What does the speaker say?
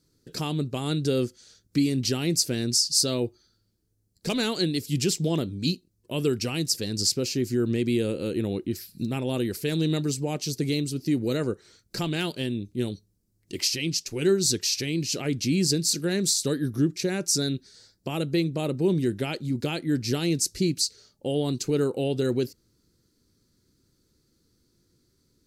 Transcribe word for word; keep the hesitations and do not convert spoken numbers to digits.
a common bond of being Giants fans. So come out, and if you just want to meet other Giants fans, especially if you're maybe a, a you know, if not a lot of your family members watches the games with you, whatever, come out and, you know, exchange Twitters, exchange I Gs, Instagrams, start your group chats, and bada bing, bada boom, you got you got your Giants peeps all on Twitter, all there with